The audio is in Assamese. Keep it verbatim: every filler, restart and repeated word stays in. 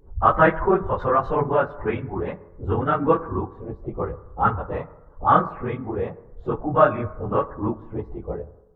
আটাইতকৈ সচৰাচৰ হোৱা ষ্ট্ৰেইনবোৰে যৌনাংগত ৰোগ সৃষ্টি কৰে, আনহাতে আন ষ্ট্ৰেইনবোৰে চকু বা লিম্ফ নোডত ৰোগ সৃষ্টি কৰে।